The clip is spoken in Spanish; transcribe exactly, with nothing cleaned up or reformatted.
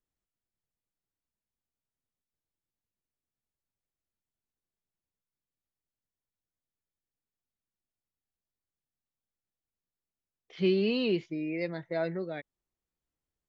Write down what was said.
Sí, sí, demasiados lugares.